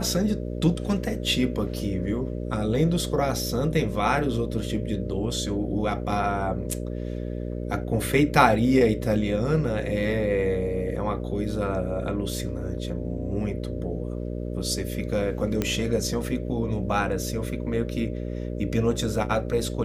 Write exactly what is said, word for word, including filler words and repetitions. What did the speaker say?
croissant de tudo quanto é tipo aqui, viu? Além dos croissants, tem vários outros tipos de doce. O, a, a, a confeitaria italiana é, é uma coisa alucinante, é muito boa. Você fica, quando eu chego assim, eu fico no bar assim, eu fico meio que hipnotizado para escolher